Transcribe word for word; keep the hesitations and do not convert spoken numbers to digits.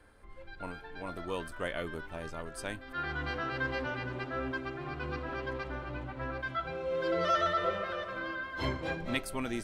One of, one of the world's great oboe players, I would say. Nick's one of these